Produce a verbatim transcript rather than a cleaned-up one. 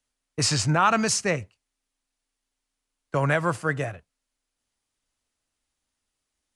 This is not a mistake. Don't ever forget it.